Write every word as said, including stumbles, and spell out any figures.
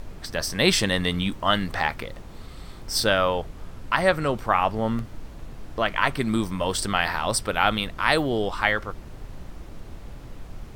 destination, and then you unpack it. So I have no problem. Like, I can move most of my house, but I mean, I will hire